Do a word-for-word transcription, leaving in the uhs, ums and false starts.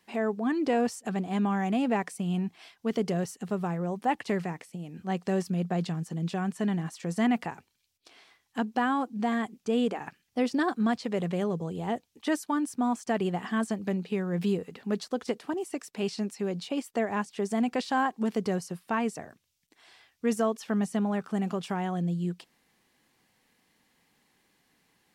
pair one dose of an mRNA vaccine with a dose of a viral vector vaccine, like those made by Johnson and Johnson and AstraZeneca. About that data, there's not much of it available yet, just one small study that hasn't been peer-reviewed, which looked at twenty-six patients who had chased their AstraZeneca shot with a dose of Pfizer. Results from a similar clinical trial in the U K